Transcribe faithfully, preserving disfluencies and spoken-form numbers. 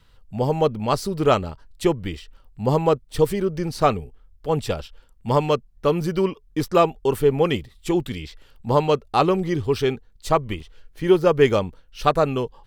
মোহাম্মদ মাসুদ রানা চব্বিশ, মোহাম্মদ ছফিরউদ্দিন সানু পঞ্চাশ, মোহাম্মদ তমজিদুল ইসলাম ওরফে মনির চৌত্রিশ, মোহাম্মদ আলমগীর হোসেন ছাব্বিশ, ফিরোজা বেগম সাতান্ন